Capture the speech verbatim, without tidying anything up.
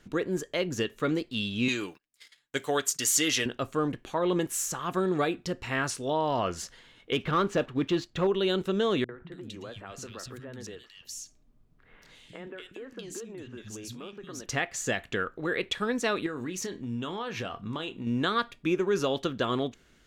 Britain's exit from the E U. The court's decision affirmed Parliament's sovereign right to pass laws, a concept which is totally unfamiliar to the U S House of Representatives. And there is some good news this week, mostly from the tech sector, where it turns out your recent nausea might not be the result of Donald